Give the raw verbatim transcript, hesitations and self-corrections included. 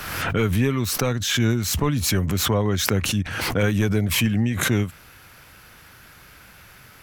wielu starć z policją. Wysłałeś taki jeden filmik.